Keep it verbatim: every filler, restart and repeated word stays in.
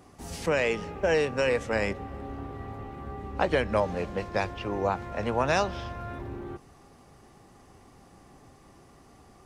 Afraid, very, very afraid. I don't normally admit that to uh, anyone else.